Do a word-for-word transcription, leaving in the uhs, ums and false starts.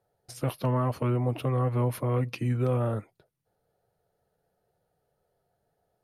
استخدام افراد متنوع و فراگیر دارند.